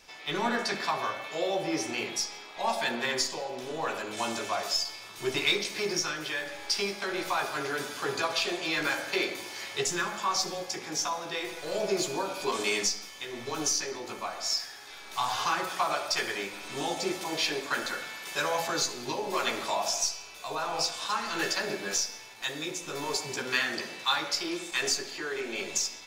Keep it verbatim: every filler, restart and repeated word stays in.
In order to cover all these needs, often they install more than one device. With the H P DesignJet T thirty-five hundred Production E M F P, it's now possible to consolidate all these workflow needs in one single device. A high-productivity, multi-function printer that offers low running costs, allows high unattendedness, and meets the most demanding I T and security needs.